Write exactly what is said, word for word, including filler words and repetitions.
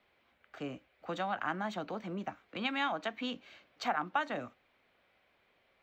그 고정을 안 하셔도 됩니다. 왜냐면 어차피 잘 안 빠져요.